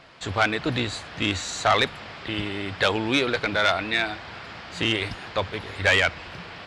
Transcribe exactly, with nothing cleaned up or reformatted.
Subhan itu disalib, didahului oleh kendaraannya si Taufik Hidayat.